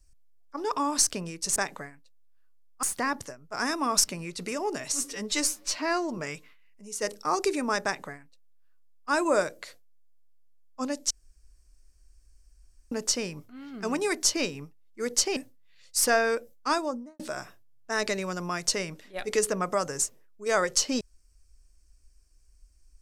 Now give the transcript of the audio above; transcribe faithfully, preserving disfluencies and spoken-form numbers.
I'm not asking you to background. I'll stab them, but I am asking you to be honest and just tell me. And he said, I'll give you my background. I work on a, t- on a team. Mm. And when you're a team, you're a team. So I will never bag anyone on my team yep. because they're my brothers. We are a team.